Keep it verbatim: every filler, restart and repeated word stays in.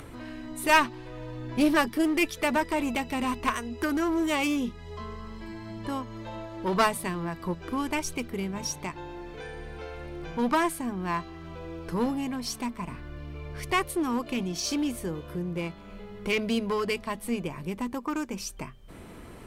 さあ今汲んできたばかりだからたんと飲むがいい」とおばあさんはコップを出してくれました。おばあさんは峠の下から二つの桶に清水を汲んで天秤棒で担いであげたところでした。